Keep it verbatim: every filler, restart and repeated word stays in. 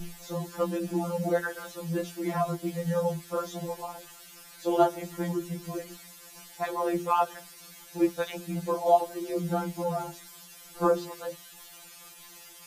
So come into an awareness of this reality in your own personal life. So let me pray with you, please. Heavenly Father, we thank you for all that you've done for us personally.